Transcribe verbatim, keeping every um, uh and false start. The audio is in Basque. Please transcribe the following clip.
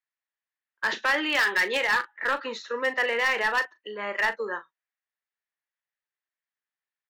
Aspaldian, gainera, rock instrumentalera erabat lerratu da.